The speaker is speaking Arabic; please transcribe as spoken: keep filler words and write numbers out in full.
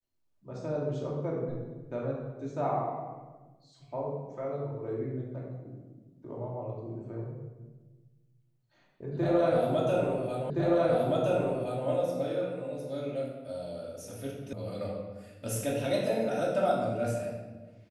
مثلا مش اكتر من تمن تسع صحاب فعلا قريبين منك وتبقى معاهم على طول، فاهم؟ انت ايه لا، انا رأيك في عامة الموضوع ده؟ انا عامة انا وانا صغير انا وانا صغير لا، آه سافرت القاهرة، بس كانت حاجات يعني رحلات تبع المدرسة يعني.